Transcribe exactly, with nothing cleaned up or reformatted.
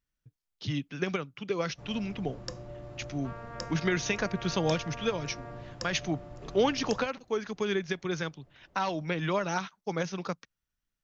Que, lembrando, tudo, eu acho tudo muito bom. Tipo, os primeiros cem capítulos são ótimos, tudo é ótimo. Mas, tipo, onde qualquer outra coisa que eu poderia dizer, por exemplo, ah, o melhor arco começa no capítulo